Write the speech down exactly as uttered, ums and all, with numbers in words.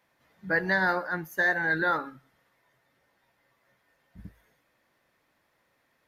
But now I'm sad and alone.